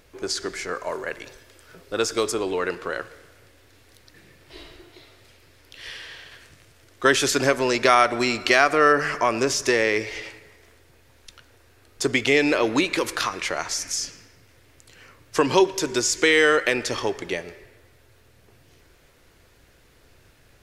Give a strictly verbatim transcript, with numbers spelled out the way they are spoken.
this scripture already. Let us go to the Lord in prayer. Gracious and heavenly God, we gather on this day to begin a week of contrasts, from hope to despair and to hope again.